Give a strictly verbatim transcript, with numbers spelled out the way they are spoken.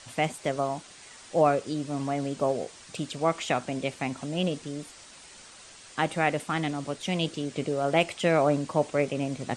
festival, or even when we go teach workshop in different communities, I try to find an opportunity to do a lecture or incorporate it into the